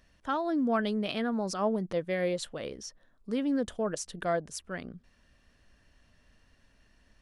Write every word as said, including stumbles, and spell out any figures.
Following morning, the animals all went their various ways, leaving the tortoise to guard the spring.